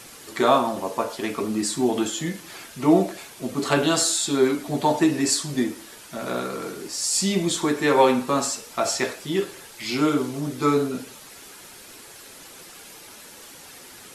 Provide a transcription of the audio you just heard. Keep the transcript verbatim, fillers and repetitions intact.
cas, on ne va pas tirer comme des sourds dessus, donc on peut très bien se contenter de les souder. Euh, si vous souhaitez avoir une pince à sertir, je vous donne